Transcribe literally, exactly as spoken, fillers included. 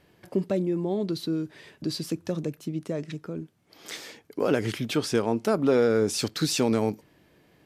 accompagnement de ce, de ce secteur d'activité agricole ? Ouais, l'agriculture, c'est rentable, euh, surtout si on est en...